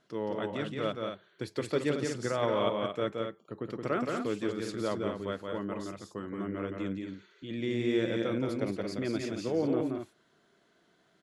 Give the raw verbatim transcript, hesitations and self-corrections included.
то одежда, то есть то, что одежда сыграла, это, это какой-то тренд, что одежда всегда была в e-commerce такой номер один, или это, ну, скажем так, смена сезонов?